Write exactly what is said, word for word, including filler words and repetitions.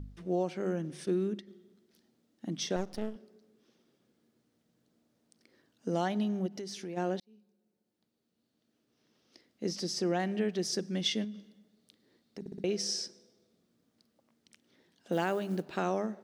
water and food and shelter. Aligning with this reality is the surrender, the submission, the grace, allowing the power